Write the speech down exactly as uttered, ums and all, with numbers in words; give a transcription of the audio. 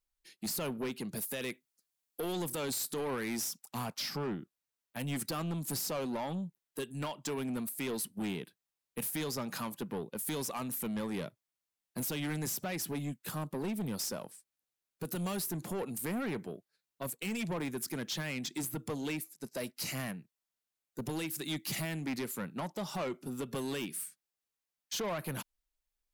You're so weak and pathetic. All of those stories are true. And you've done them for so long that not doing them feels weird. It feels uncomfortable. It feels unfamiliar. And so you're in this space where you can't believe in yourself. But the most important variable of anybody that's going to change is the belief that they can. The belief that you can be different. Not the hope, the belief. Sure, I can